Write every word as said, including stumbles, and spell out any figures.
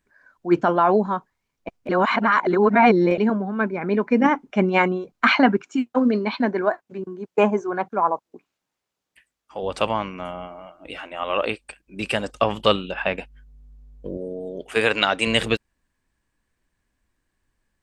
ويطلعوها لواحد عقل وبع اللي ليهم وهم بيعملوا كده، كان يعني احلى بكتير قوي من ان احنا دلوقتي بنجيب جاهز وناكله على طول. هو طبعا آه، يعني على رأيك دي كانت أفضل حاجة. وفكرة إن قاعدين نخبز